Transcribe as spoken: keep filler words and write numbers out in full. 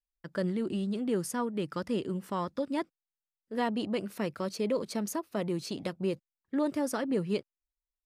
Cần lưu ý những điều sau để có thể ứng phó tốt nhất. Gà bị bệnh phải có chế độ chăm sóc và điều trị đặc biệt, luôn theo dõi biểu hiện